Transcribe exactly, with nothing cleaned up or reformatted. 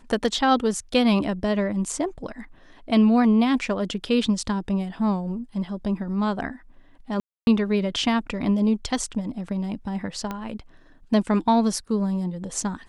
that the child was getting a better and simpler and more natural education stopping at home and helping her mother, and learning to read a chapter in the New Testament every night by her side, than from all the schooling under the sun.